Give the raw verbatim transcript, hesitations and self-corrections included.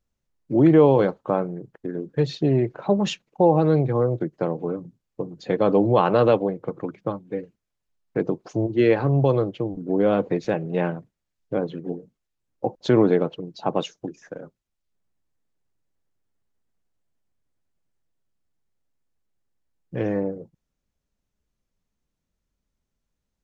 오히려 약간 그 회식 하고 싶어 하는 경향도 있더라고요. 그건 제가 너무 안 하다 보니까 그렇기도 한데, 그래도 분기에 한 번은 좀 모여야 되지 않냐. 그래가지고 억지로 제가 좀 잡아주고 있어요. 네,